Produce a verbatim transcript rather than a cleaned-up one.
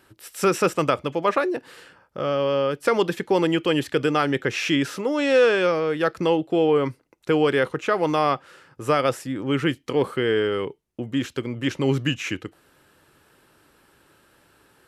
Це, це стандартне побажання. Ця модифікована ньютонівська динаміка ще існує як наукова теорія, хоча вона зараз лежить трохи у більш, більш на узбіччі